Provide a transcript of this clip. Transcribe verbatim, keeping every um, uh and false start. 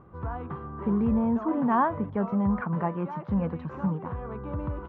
들리는 소리나 느껴지는 감각에 집중해도 좋습니다.